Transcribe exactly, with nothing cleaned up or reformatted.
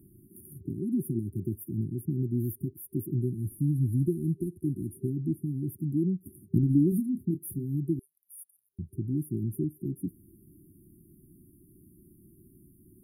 Die Audioverlag hat jetzt eine Aufnahme dieses Textes in den Archiven wiederentdeckt und als Hörbuch herausgegeben. Eine Lesung mit zwei Tobias Wenzel stellt sich